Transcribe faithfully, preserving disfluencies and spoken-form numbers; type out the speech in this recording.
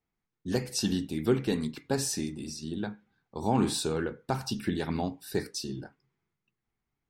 L'activité volcanique passée des îles rend le sol particulièrement fertile.